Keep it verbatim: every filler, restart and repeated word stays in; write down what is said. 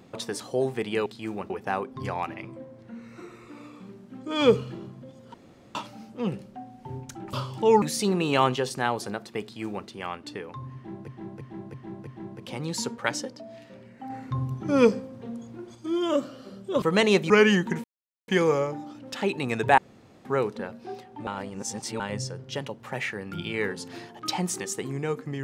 Watch this whole video you want without yawning. mm. Oh, seeing me yawn just now was enough to make you want to yawn too. But, but, but, but, but can you suppress it? For many of you, already you could feel a tightening in the back throat, a, uh, in the sense of eyes, a gentle pressure in the ears, a tenseness that you know can be